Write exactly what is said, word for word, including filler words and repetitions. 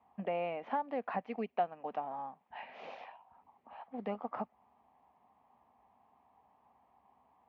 네. 사람들이 가지고 있다는 거잖아. 어 내가 갖